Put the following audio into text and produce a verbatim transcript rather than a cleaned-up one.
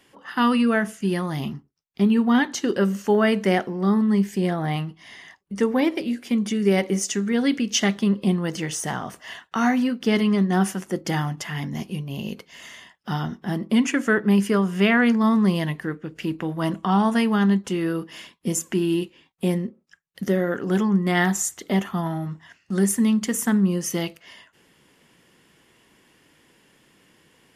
how you are feeling, and you want to avoid that lonely feeling. The way that you can do that is to really be checking in with yourself. Are you getting enough of the downtime that you need? Um, an introvert may feel very lonely in a group of people when all they want to do is be in their little nest at home, listening to some music.